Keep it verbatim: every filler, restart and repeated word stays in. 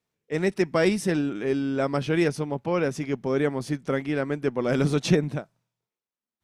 En este país el, el, la mayoría somos pobres, así que podríamos ir tranquilamente por la de los ochenta.